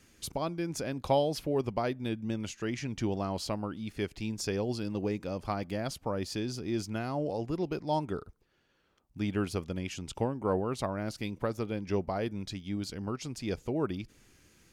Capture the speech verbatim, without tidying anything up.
Respondents and calls for the Biden administration to allow summer E fifteen sales in the wake of high gas prices is now a little bit longer. Leaders of the nation's corn growers are asking President Joe Biden to use emergency authority